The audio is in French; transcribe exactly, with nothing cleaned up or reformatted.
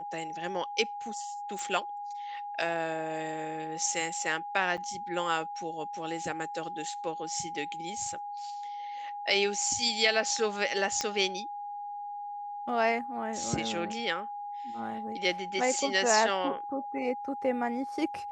montagnes vraiment époustouflant. Heu, c'est c'est un paradis blanc à pour pour les amateurs de sport aussi de glisse et aussi il y a la Slove la Slovénie. Ouais, ouais, C'est ouais, ouais. joli, hein. Ouais, oui. Il y a des Bah, écoute, heu, tout destinations tout est tout est magnifique.